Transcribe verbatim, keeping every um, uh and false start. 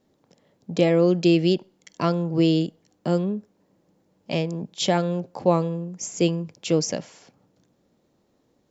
Darryl David Ang Wei Neng and Chan Khun Sing Joseph